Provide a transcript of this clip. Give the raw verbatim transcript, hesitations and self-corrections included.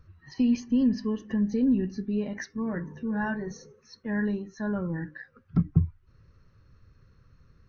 These themes would continue to be explored throughout his early solo work.